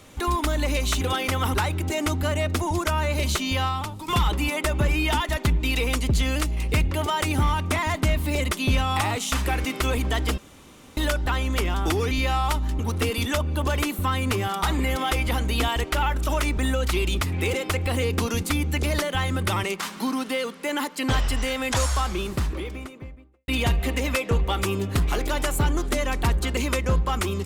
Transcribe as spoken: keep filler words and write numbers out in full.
टूमल है शिरवाइन लाइक तेनू करे पूरा एशिया घुमा दिए डबई आ जा चिट्टी रेंज च एक बारी हाँ कह दे फिर किया ऐश कर दी तू हिदा च लो टाइम आ ओया गु तेरी लुक बड़ी फाइन आ अन्ने वाई जांदी यार रिकॉर्ड थोड़ी बिल्लो जेड़ी तेरे ते करे गुरजीत गिल राइम गाने गुरु दे उत्ते नच नच देवे डोपामीन बेबी नी बेबी तेरी अख देवे डोपामीन हल्का जा सानू तेरा टच देवे डोपामीन